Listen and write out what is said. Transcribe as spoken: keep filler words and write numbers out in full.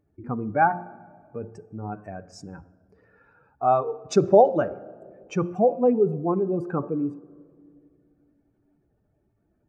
coming back, but not at Snap. Uh, Chipotle. Chipotle was one of those companies.